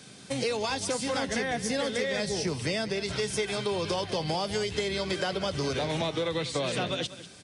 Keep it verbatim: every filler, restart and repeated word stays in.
Eu acho que se, não, greve, se não tivesse chovendo, eles desceriam do, do automóvel e teriam me dado uma dura. Dava uma dura gostosa.